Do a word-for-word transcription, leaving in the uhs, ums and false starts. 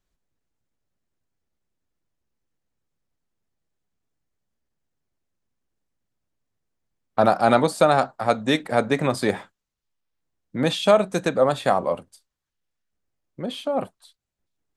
انا انا بص، انا هديك هديك نصيحة. مش شرط تبقى ماشية على الارض. مش شرط.